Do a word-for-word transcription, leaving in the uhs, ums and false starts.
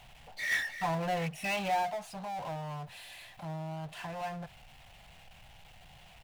好嘞，可以啊，到时候呃呃，台湾的